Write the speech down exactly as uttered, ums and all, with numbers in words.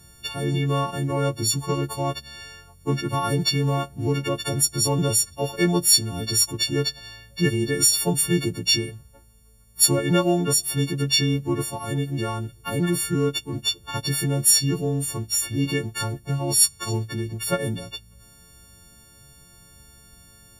Teilnehmer ein neuer Besucherrekord und über ein Thema wurde dort ganz besonders auch emotional diskutiert. Die Rede ist vom Pflegebudget. Zur Erinnerung, das Pflegebudget wurde vor einigen Jahren eingeführt und hat die Finanzierung von Pflege im Krankenhaus grundlegend verändert.